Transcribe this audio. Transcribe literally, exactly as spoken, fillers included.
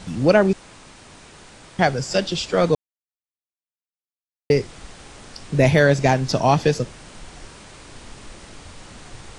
what are we having such a struggle that Harris got into office?